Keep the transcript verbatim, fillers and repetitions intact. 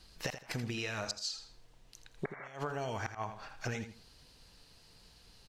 That can be us. We never know how an